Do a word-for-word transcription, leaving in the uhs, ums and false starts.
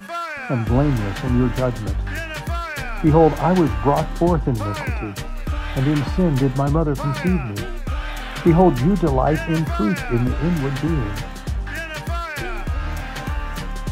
and blameless in your judgment. Behold, I was brought forth in iniquity, and in sin did my mother conceive me. Behold, you delight in truth in the inward being.